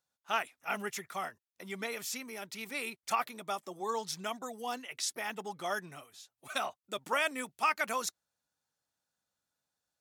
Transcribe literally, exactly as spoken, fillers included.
Hi, I'm Richard Karn, and you may have seen me on T V talking about the world's number one expandable garden hose. Well, the brand new Pocket Hose